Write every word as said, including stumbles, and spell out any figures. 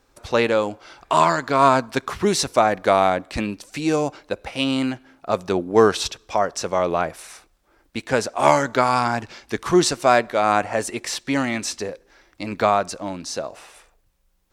Plato, our God, the crucified God, can feel the pain of the worst parts of our life because our God, the crucified God, has experienced it in God's own self.